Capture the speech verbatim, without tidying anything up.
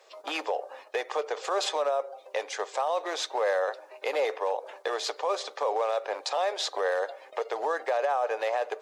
evil. They put the first one up in Trafalgar Square in April. They were supposed to put one up in Times Square, but the word got out and they had to